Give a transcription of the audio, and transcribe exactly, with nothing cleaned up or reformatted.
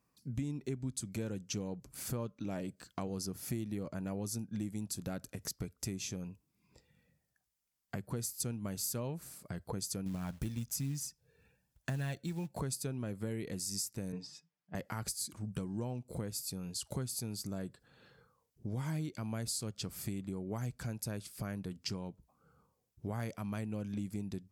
being able to get a job felt like I was a failure and I wasn't living to that expectation. I questioned myself, I questioned my abilities, and I even questioned my very existence. I asked the wrong questions, questions like, why am I such a failure? Why can't I find a job? Why am I not living the